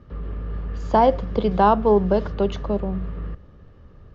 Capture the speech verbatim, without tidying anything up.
сайт три дабл бэк точка ру